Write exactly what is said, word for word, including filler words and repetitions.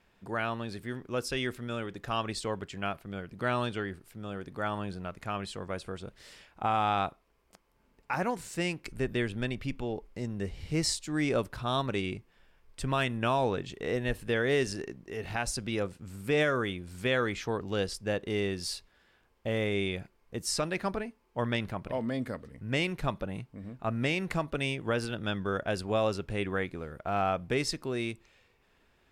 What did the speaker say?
Groundlings. If you're, let's say you're familiar with the Comedy Store, but you're not familiar with the Groundlings, or you're familiar with the Groundlings and not the Comedy Store, vice versa. Uh, I don't think that there's many people in the history of comedy, to my knowledge, and if there is, it has to be a very, very short list that is a, it's Sunday Company or Main Company? Oh, Main Company. Main Company. Mm-hmm. A Main Company resident member as well as a paid regular. Uh, basically,